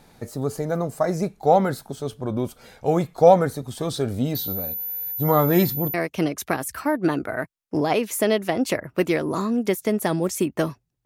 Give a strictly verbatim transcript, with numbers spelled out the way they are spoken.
Se você ainda não faz e-commerce com seus produtos ou e-commerce com seus serviços, velho, de uma vez por... American Express card member. Life's an adventure with your long-distance amorcito.